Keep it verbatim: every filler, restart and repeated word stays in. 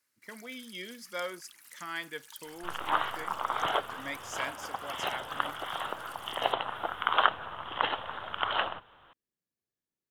Can we use those kind of tools, do you think, to make sense of what's happening?